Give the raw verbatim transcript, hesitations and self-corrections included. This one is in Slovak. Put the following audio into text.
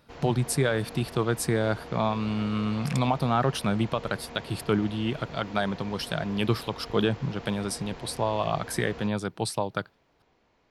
Polícia je v týchto veciach, um, no má to náročné vypatrať takýchto ľudí, ak, ak dajme tomu ešte ani nedošlo k škode, že peniaze si neposlal a ak si aj peniaze poslal, tak